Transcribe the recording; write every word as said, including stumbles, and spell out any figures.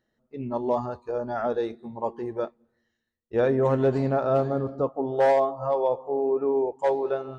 إن الله كان عليكم رقيبا. يا أيها الذين آمنوا اتقوا الله وقولوا قولا